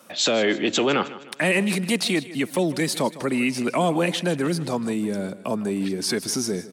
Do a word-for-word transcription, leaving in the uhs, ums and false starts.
So it's a winner. And, and you can get to your, your full desktop pretty easily. Oh, well, actually, no, there isn't on the uh, on the uh, Surface, is there?